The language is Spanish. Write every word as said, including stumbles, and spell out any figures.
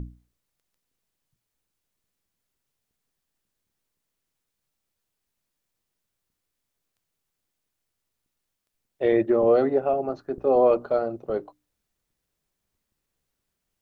Eh, yo he viajado más que todo acá dentro de